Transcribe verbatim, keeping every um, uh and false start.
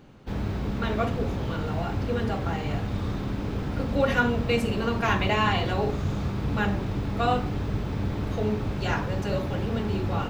มันก็ถูกของมันแล้วอะที่มันจะไปอะคือกูทำในสิ่งที่มันต้องการไม่ได้แล้วมันก็คงอยากจะเจอคนที่มันดีกว่า